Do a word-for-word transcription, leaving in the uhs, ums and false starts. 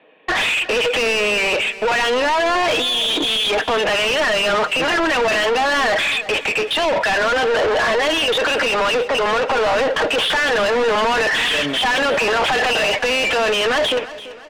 este, guarangada y, y espontaneidad, digamos, que no es una guarangada este, que choca, ¿no? A nadie, yo creo que le molesta el humor cordobés porque es sano, es un humor sano que no falta el respeto ni demás.